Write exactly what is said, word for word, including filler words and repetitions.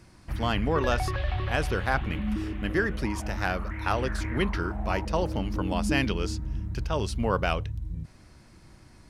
line more or less as they're happening. And I'm very pleased to have Alex Winter by telephone from Los Angeles to tell us more about